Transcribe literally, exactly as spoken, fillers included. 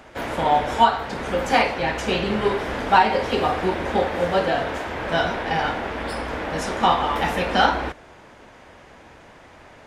for Port to protect their trading route via the Cape of Good Hope over the, the, uh, the so-called uh, Africa.